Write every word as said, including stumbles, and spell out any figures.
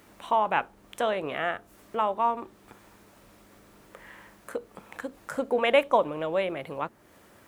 พอแบบเจออย่างเงี้ยเราก็คือคือคือกูไม่ได้โกรธมึงนะเว้ยหมายถึงว่า